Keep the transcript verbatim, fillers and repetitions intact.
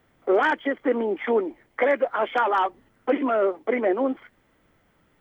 la aceste minciuni, cred așa la primă, prim enunț,